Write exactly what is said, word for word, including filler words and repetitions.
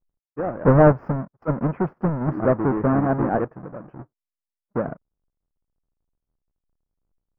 Yeah, yeah. They have some, some interesting new stuff they're trying. I mean, I get to the dungeon. Yeah.